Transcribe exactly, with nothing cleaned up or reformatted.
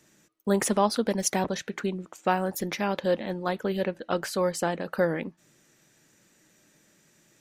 Links have also been established between violence in childhood and likelihood of uxoricide occurring.